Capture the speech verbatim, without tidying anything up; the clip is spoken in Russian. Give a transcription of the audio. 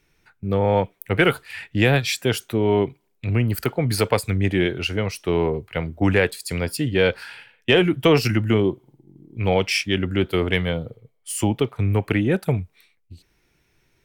Но, во-первых, я считаю, что мы не в таком безопасном мире живем, что прям гулять в темноте. Я, я лю- тоже люблю ночь, я люблю это время суток, но при этом